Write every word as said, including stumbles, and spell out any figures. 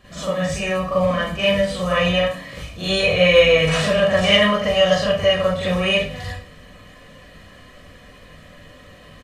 Su residuo, cómo mantiene su bahía, y eh, nosotros también hemos tenido la suerte de contribuir